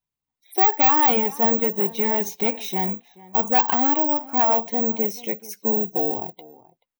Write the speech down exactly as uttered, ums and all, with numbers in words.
Suck-I is under the jurisdiction of the Ottawa-Carleton District School Board.